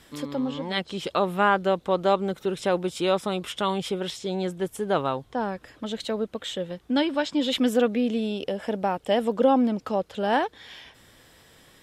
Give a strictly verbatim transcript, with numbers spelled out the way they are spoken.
Co to może być? Jakiś owado podobny, który chciał być i osą i pszczołą i się wreszcie nie zdecydował. Tak, może chciałby pokrzywy. No i właśnie żeśmy zrobili herbatę w ogromnym kotle.